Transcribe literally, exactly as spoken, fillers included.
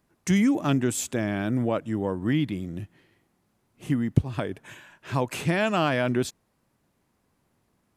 "Do you understand what you are reading?" He replied, "How can I understand